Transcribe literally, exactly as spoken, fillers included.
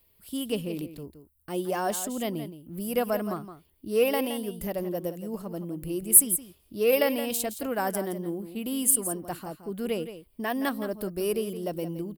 ಹೀಗೆ ಹೇಳಿತು. ಅಯ್ಯಾ ಶೂರನೇ, ವೀರವರ್ಮ, ಏಳನೇ ಯುದ್ಧರಂಗದ ವ್ಯೂಹವನ್ನು ಭೇದಿಸಿ ಏಳನೇ ಶತ್ರುರಾಜನನ್ನು ಹಿಡಿಯಿಸುವಂತಹ ಕುದುರೆ ನನ್ನ ಹೊರತು ಬೇರೆ ಇಲ್ಲವೆಂದು